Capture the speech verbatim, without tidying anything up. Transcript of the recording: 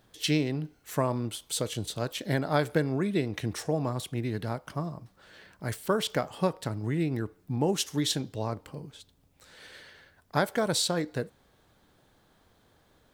Gene from such and such, and I've been reading control mouse media dot com. I first got hooked on reading your most recent blog post. I've got a site that